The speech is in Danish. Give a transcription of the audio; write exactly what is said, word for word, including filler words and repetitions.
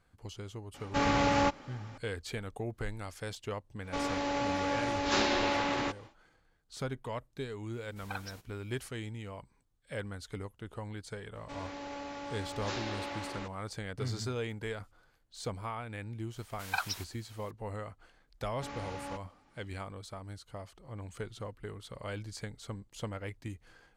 processoperatør, mm. øh, tjener gode penge, har fast job, men altså, så er det godt derude, at når man er blevet lidt for enige om, at man skal lukke Det Kongelige Teater og øh, stoppe udenrigsbistand og nogle andre ting, at der mm. så sidder en der, som har en anden livserfaring, som kan sige til folk, prøv at høre, der er også behov for, at vi har noget sammenhængskraft og nogle fælles oplevelser og alle de ting, som, som er rigtige.